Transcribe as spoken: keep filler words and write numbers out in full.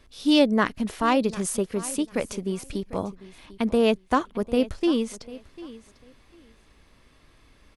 He had not confided his sacred secret to these people, and they had thought what they pleased.